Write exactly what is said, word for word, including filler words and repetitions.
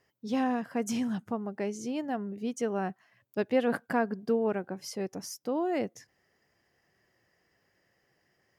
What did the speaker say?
Я ходила по магазинам, видела, во-первых, как дорого всё это стоит.